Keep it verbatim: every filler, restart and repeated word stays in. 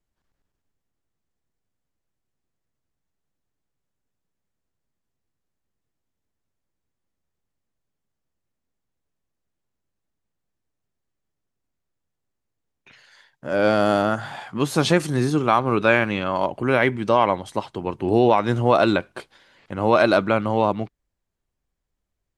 أه بص، انا شايف ان زيزو اللي عمله ده يعني هو كل لعيب بيدور على مصلحته برضه، وهو بعدين هو قال لك، يعني هو قال قبلها ان هو ممكن